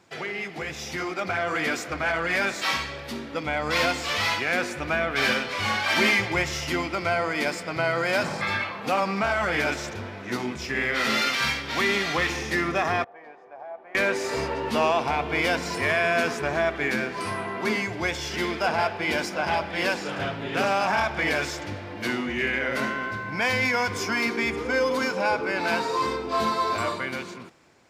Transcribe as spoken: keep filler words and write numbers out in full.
We wish you the merriest, the merriest, the merriest, yes, the merriest. We wish you the merriest, the merriest, the merriest, you'll cheer. We wish you the happiest, the happiest, the happiest, yes, the happiest. We wish you the happiest, the happiest, the happiest, the happiest New Year. May your tree be filled with happiness, happiness.